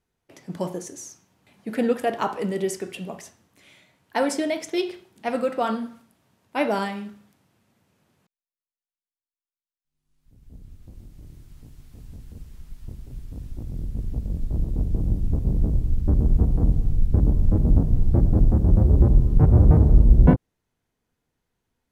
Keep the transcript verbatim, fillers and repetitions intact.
hypothesis. You can look that up in the description box. I will see you next week. Have a good one. Bye bye.